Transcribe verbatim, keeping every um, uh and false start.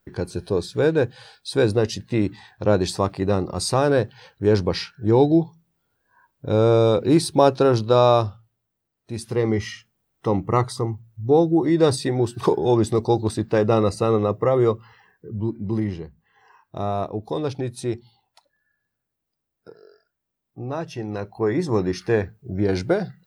Kad se to svede, sve znači ti radiš svaki dan asane, vježbaš jogu e, i smatraš da ti stremiš tom praksom Bogu i da si mu, ovisno koliko si taj dan asana napravio, bliže. A, u konačnici, način na koji izvodiš te vježbe